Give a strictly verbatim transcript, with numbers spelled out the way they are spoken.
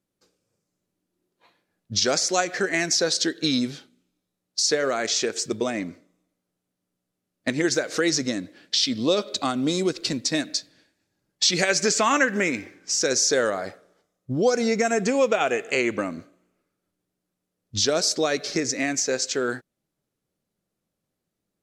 Just like her ancestor Eve, Sarai shifts the blame. And here's that phrase again. She looked on me with contempt. She has dishonored me, says Sarai. What are you going to do about it, Abram? Just like his ancestor